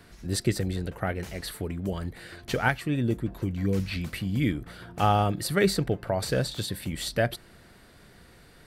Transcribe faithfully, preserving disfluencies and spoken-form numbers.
In this case, I'm using the Kraken X forty-one to actually liquid cool your G P U. Um, it's a very simple process, just a few steps.